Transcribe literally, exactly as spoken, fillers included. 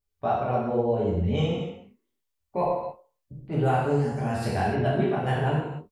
Pak Prabowo ini kok pidatonya keras sekali tapi padahal